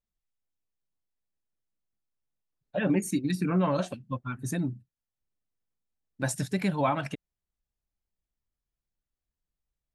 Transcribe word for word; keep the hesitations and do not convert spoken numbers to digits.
ايوه، ميسي ميسي رونالدو ما بقاش في في سنه. بس تفتكر هو عمل كده؟